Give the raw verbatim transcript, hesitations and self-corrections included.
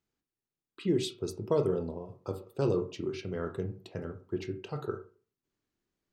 Pierce was the brother-in-law of fellow Jewish American tenor Richard Tucker.